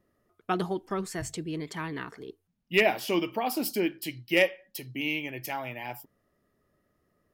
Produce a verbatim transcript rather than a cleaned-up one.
about the whole process to be an Italian athlete? Yeah, so the process to, to get to being an Italian athlete